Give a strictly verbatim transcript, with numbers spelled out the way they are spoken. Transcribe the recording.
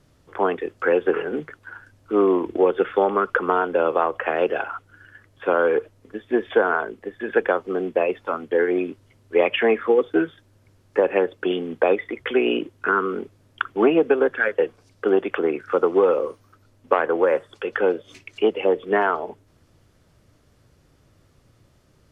appointed president who was a former commander of Al-Qaeda. So this is uh, this is a government based on very reactionary forces that has been basically um, rehabilitated politically for the world by the West, because it has now